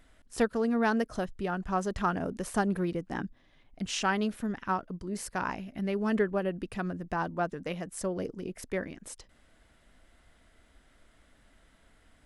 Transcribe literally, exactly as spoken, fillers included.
Circling around the cliff beyond Positano, the sun greeted them, and shining from out a blue sky, and they wondered what had become of the bad weather they had so lately experienced.